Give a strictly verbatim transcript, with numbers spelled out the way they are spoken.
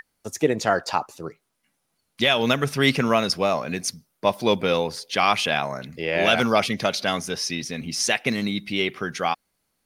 Let's get into our top three. Yeah, well, number three can run as well, and it's Buffalo Bills, Josh Allen. Yeah. eleven rushing touchdowns this season. He's second in E P A per drop.